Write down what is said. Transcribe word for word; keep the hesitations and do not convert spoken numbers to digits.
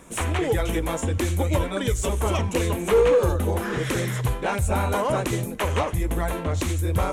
The girl them a setting down, you know mix up and blend. Come with friends, dance all at again. The brand machines them a